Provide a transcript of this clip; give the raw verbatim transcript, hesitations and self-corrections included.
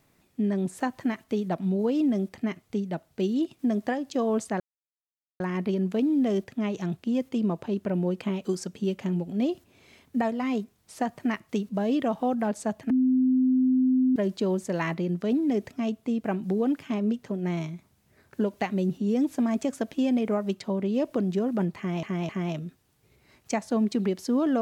និងសិស្សថ្នាក់ទីដប់មួយនិងថ្នាក់ទីដប់ពីរនឹងត្រូវចូលសាលារៀនវិញនៅថ្ងៃអង្គារទីម្ភៃប្រាំមួយខែឧសភាខាងមុខនេះដោយឡែកសិស្សថ្នាក់ទីបីរហូតដល់សិស្សថ្នាក់ត្រូវចូលសាលារៀនវិញនៅថ្ងៃទីប្រាំបួនខែមិថុនាលោកតាមេងហៀងសមាជិកសភានៃរដ្ឋ Victoria ពន្យល់បន្ថែមចាសសូមជម្រាបសួរ